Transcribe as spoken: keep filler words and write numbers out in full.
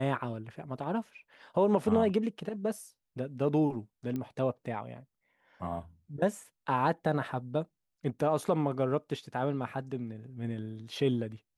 جماعة ولا فئة، ما تعرفش. هو المفروض ان هو اه. يجيب لي الكتاب بس، ده ده دوره، ده المحتوى بتاعه يعني. اه. بس قعدت انا حبة. انت اصلا ما جربتش تتعامل مع حد من ال... من الشلة دي؟